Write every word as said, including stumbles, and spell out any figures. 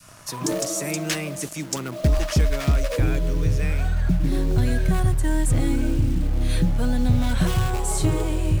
Two with the same lanes. If you wanna pull the trigger, all you gotta do is aim. All you gotta do is aim. Pulling on my heartstrings.